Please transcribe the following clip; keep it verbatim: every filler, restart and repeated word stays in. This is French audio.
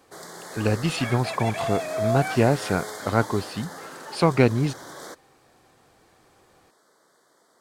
La dissidence contre Mathias Rákóczi s'organise.